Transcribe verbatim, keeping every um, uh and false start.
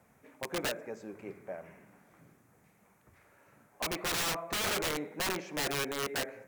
a következőképpen. Amikor a törvényt nem ismerő népek